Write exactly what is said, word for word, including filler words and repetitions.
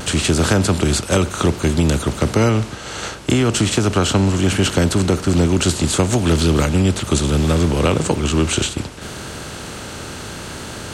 Oczywiście zachęcam, to jest elk kropka gmina kropka p l i oczywiście zapraszam również mieszkańców do aktywnego uczestnictwa w ogóle w zebraniu, nie tylko ze względu na wybory, ale w ogóle, żeby przyszli.